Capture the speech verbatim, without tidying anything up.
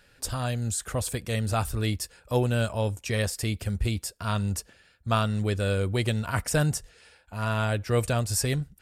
Times CrossFit Games athlete, owner of J S T Compete, and man with a Wigan accent. I uh, drove down to see him.